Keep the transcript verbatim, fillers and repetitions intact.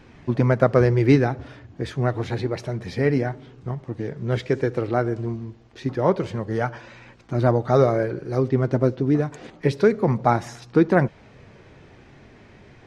última etapa de mi vida es una cosa así bastante seria, ¿no? Porque no es que te trasladen de un sitio a otro, sino que ya estás abocado a la última etapa de tu vida. Estoy con paz, estoy tranquilo.